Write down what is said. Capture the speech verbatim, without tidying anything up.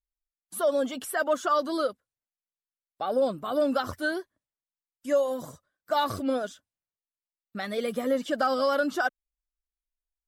Sonuncu kisə boşaldılıb. Balon, balon qalxdı? Yox, qalxmır. Mənə elə gəlir ki, dalğaların çar...